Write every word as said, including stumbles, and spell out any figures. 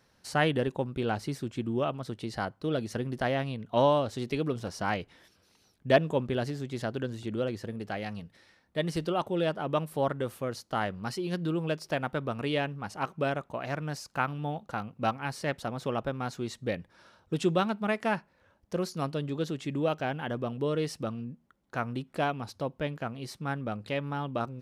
Selesai dari kompilasi Suci dua sama Suci satu lagi sering ditayangin. Oh, Suci tiga belum selesai. Dan kompilasi Suci satu dan Suci dua lagi sering ditayangin. Dan disitulah aku lihat abang for the first time. Masih inget dulu ngeliat stand up-nya Bang Rian, Mas Akbar, Ko Ernest, Kang Mo, Kang, Bang Asep, sama sulapnya Mas Wisben. Lucu banget mereka. Terus nonton juga Suci dua kan, ada Bang Boris, Bang Kang Dika, Mas Topeng, Kang Isman, Bang Kemal, Bang